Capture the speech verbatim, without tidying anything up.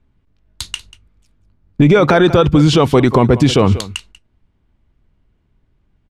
The girl carry third position for the competition.